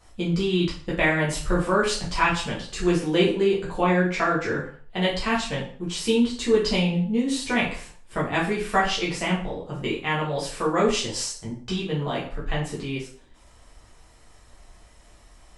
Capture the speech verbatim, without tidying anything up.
Indeed, the Baron's perverse attachment to his lately acquired charger, an attachment which seemed to attain new strength from every fresh example of the animal's ferocious and demon-like propensities,